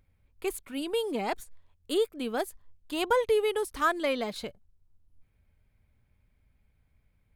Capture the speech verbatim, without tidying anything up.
કે streaming apps એક દિવસ કેબલ ટીવીનું સ્થાન લઈ લેશે.